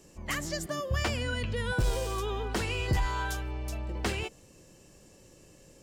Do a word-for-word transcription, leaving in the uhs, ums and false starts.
That's just the way we do.